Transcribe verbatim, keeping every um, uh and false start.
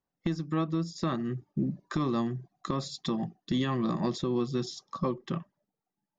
His brother's son, Guillaume Cousteau the Younger, also was a sculptor.